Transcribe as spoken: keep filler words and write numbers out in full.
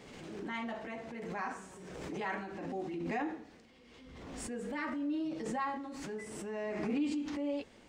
най-напред пред вас, вярната публика, създадени заедно с грижите